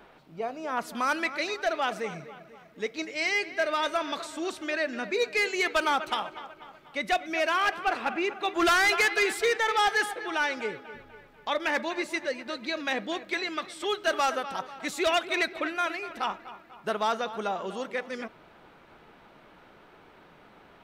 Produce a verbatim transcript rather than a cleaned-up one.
यानी आसमान में कई दरवाजे हैं, लेकिन एक दरवाजा मखसूस मेरे नबी के लिए बना था कि जब मेराज पर हबीब को बुलाएंगे तो इसी दरवाजे से बुलाएंगे, और महबूब इसी तो ये महबूब के लिए मखसूस दरवाजा था, किसी और के लिए खुलना नहीं था। दरवाजा खुला, हुजूर कहते हैं